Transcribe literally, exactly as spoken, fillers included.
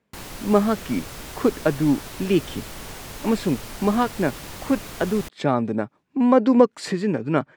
ꯃꯍꯥꯛꯀꯤ ꯈꯨꯠ ꯑꯗꯨ ꯂꯦꯛꯈꯤ ꯑꯃꯁꯨꯡ ꯃꯍꯥꯛꯅ ꯈꯨꯠ ꯑꯗꯨ ꯆꯥꯝꯗꯅ ꯃꯗꯨꯃꯛ ꯁꯤꯖꯤꯟꯅꯗꯨꯅ